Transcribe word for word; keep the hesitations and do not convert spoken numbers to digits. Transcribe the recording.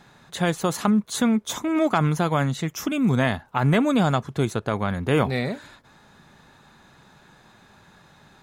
경찰서 삼 층 청무감사관실 출입문에 안내문이 하나 붙어 있었다고 하는데요. 네.